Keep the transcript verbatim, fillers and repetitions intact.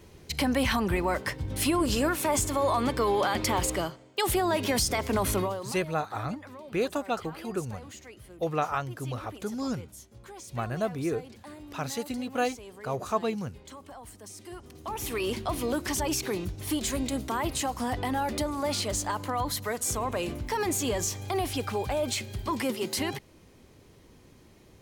can be hungry work. Fuel your festival on the go at Tasca. You'll feel like you're stepping off the royal. Zebla ang betopla ko खेवदोंमोन अब्ला आं गोमोहाबदोंमोन मानोना बियो फारसेथिंनिफ्राय गावखाबायमोन. Or three of Lucas Ice Cream, featuring Dubai chocolate and our delicious Aperol Spritz sorbet. Come and see us, and if you quote Edge, we'll give you two.